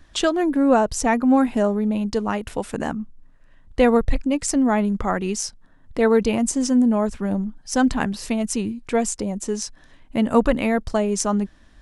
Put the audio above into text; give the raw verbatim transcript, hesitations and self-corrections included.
Children grew up, Sagamore Hill remained delightful for them. There were picnics and riding parties. There were dances in the North Room, sometimes fancy dress dances, and open-air plays on the